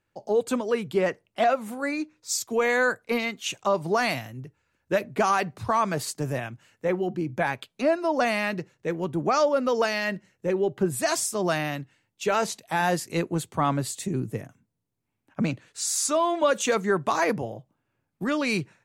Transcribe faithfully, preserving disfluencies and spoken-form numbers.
ultimately get every square inch of land that God promised to them. They will be back in the land. They will dwell in the land. They will possess the land just as it was promised to them. I mean, so much of your Bible really